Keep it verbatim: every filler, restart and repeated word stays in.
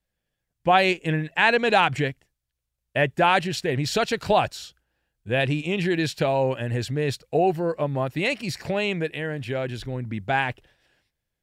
by an inanimate object at Dodger Stadium. He's such a klutz that he injured his toe and has missed over a month. The Yankees claim that Aaron Judge is going to be back